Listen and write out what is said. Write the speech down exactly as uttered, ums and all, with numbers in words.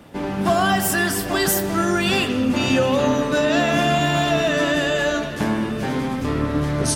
Voices whispering me over.